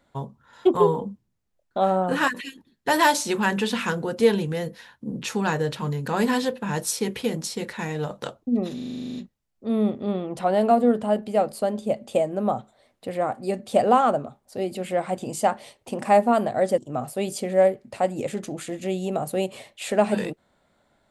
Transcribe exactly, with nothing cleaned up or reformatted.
嗯，那嗯他他，但他喜欢就是韩国店里面嗯出来的炒年糕，因为他是把它切片切开了的。嗯嗯嗯，炒年糕就是它比较酸甜甜的嘛，就是啊有甜辣的嘛，所以就是还挺下挺开饭的，而且嘛，所以其实它也是主食之一嘛，所以吃了还挺。对